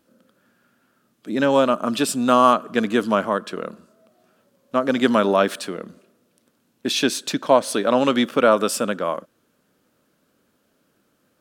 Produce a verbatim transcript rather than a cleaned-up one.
But you know what? I'm just not going to give my heart to him. Not going to give my life to him. It's just too costly. I don't want to be put out of the synagogue.